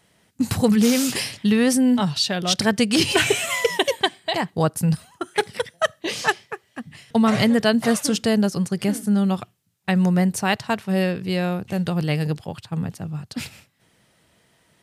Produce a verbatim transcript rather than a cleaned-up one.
Problem lösen, Ach, Strategie. Ja, Watson. Um am Ende dann festzustellen, dass unsere Gäste nur noch einen Moment Zeit hat, weil wir dann doch länger gebraucht haben als erwartet.